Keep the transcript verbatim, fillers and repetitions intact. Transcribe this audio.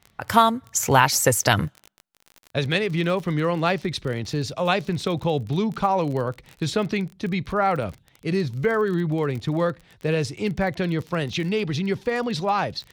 dot com slash system. As many of you know from your own life experiences, a life in so-called blue-collar work is something to be proud of. It is very rewarding to work that has impact on your friends, your neighbors, and your family's lives.